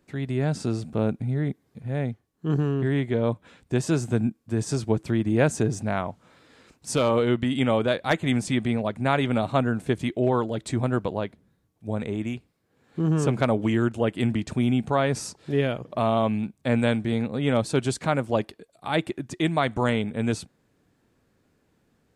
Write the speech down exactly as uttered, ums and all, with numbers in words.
three D S's, but here, hey, mm-hmm. here you go. This is the this is what three D S is now. So it would be, you know, that I could even see it being like not even one hundred fifty or like two hundred, but like one eighty. Mm-hmm. Some kind of weird, like, in-betweeny price. Yeah. Um, and then being, you know, so just kind of like, I, in my brain, and this